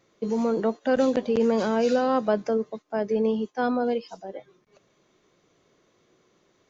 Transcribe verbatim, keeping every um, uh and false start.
ތިބުމުން ޑޮކްޓަރުންގެ ޓީމެއް އާއިލާއާ ބައްދަލުކޮށްފައި ދިނީ ހިތާމަވެރި ޚަބަރެއް